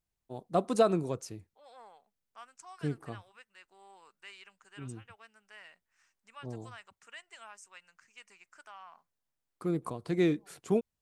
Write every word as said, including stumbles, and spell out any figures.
어, 나쁘지 않은 것 같지? 어어. 나는 처음에는 그냥 그니까. 오백 내고 내 이름 그대로 음, 살려고 했는데 네 말 듣고 어, 나니까 브랜딩을 할 수가 있는 그게 되게 크다. 그니까 되게 어. 좋은.